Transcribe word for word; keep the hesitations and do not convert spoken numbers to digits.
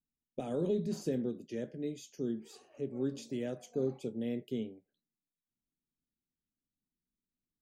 By early December, the Japanese troops had reached the outskirts of Nanking.